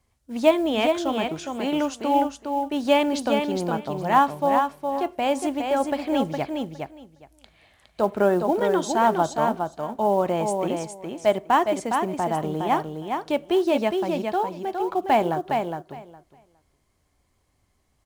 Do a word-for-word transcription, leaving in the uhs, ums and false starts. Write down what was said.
Βγαίνει έξω με τους φίλους του, του, πηγαίνει στον κινηματογράφο και παίζει βιντεοπαιχνίδια. Το προηγούμενο το Σάββατο, Σάββατο, ο Ορέστης, Ορέστης περπάτησε στην παραλία, στην παραλία και πήγε, και για, πήγε φαγητό για φαγητό με την κοπέλα, με την κοπέλα του. του.